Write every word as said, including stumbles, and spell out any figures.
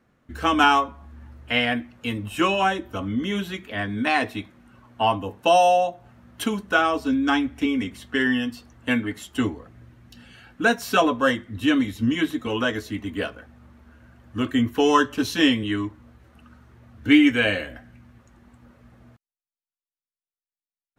come out and enjoy the music and magic on the Fall two thousand nineteen Experience Hendrix Tour. Let's celebrate Jimmy's musical legacy together. Looking forward to seeing you. Be there.